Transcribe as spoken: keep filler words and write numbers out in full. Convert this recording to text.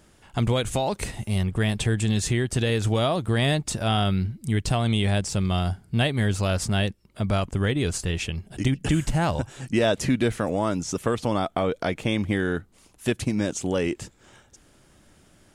I'm Dwight Falk, and Grant Turgeon is here today as well. Grant, um, you were telling me you had some uh, nightmares last night about the radio station. Do, do tell. Yeah, two different ones. The first one, I, I, I came here fifteen minutes late.